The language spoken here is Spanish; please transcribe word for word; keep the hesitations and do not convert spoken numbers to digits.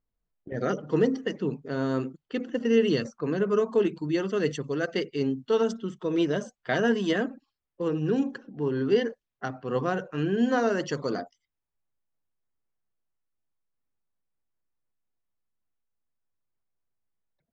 ¿Verdad? Coméntame tú, ah, ¿qué preferirías? ¿Comer brócoli cubierto de chocolate en todas tus comidas cada día o nunca volver a probar nada de chocolate?